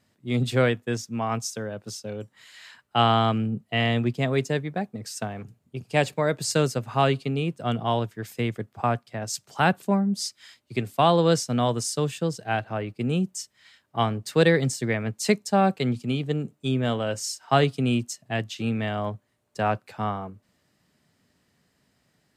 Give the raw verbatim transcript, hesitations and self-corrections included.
you enjoyed this monster episode. Um, and we can't wait to have you back next time. You can catch more episodes of All You Can Eat on all of your favorite podcast platforms. You can follow us on all the socials at All You Can Eat on Twitter, Instagram, and TikTok. And you can even email us allyoucaneat at gmail dot com.